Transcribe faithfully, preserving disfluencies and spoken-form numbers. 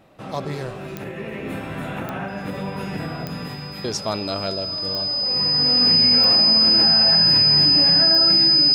I'll be here. It was fun though, I loved it a lot.